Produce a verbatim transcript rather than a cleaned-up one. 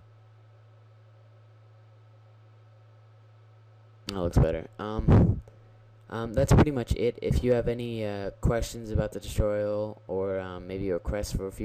That looks better. Um, um, that's pretty much it. If you have any uh, questions about the tutorial, or um, maybe a request for a few